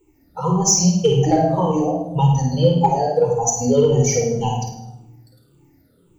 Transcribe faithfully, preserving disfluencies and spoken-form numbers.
Aún así, el clan Hoyle mantendría el poder tras bastidores de shogunato.